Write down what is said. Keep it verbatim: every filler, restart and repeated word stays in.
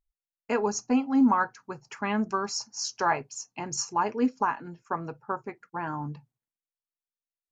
It was faintly marked with transverse stripes, and slightly flattened from the perfect round.